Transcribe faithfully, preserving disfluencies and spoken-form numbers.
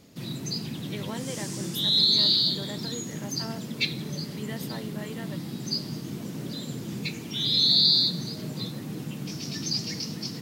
Hegoalderako izapenean, lorategi terraza bat Bidasoa ibaira bertatik.